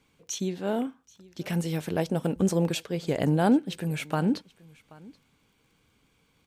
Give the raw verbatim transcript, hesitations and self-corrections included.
Perspektive, die kann sich ja vielleicht noch in unserem Gespräch hier ändern. Ich bin gespannt.